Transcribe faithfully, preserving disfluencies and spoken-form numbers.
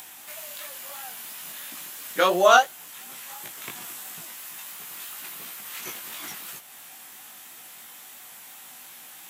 Go what?